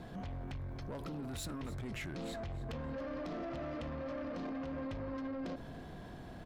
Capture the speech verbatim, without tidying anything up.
Welcome to the Sound of Pictures.